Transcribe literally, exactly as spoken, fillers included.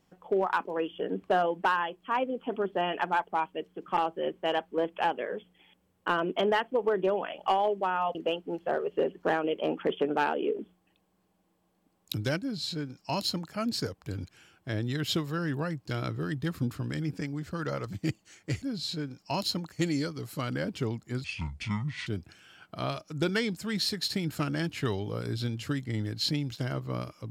core operations. So by tithing ten percent of our profits to causes that uplift others. Um, and that's what we're doing, all while banking services grounded in Christian values. That is an awesome concept, and and you're so very right, uh, very different from anything we've heard out of it. It is an awesome, any other financial institution. Uh, the name three sixteen Financial uh, is intriguing. It seems to have a, a